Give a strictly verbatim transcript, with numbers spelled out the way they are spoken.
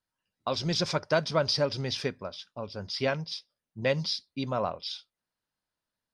Els més afectats van ser els més febles, els ancians, nens i malalts.